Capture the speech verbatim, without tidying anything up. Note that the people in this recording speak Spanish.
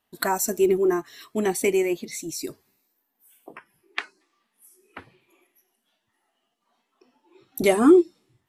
casa tienes una, una serie de ejercicios. ¿Ya?